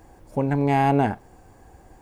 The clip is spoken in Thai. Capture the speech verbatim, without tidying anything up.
คนทำงานอ่ะ